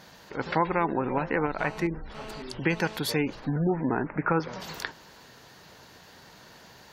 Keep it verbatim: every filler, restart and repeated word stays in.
a program or whatever, I think better to say movement, because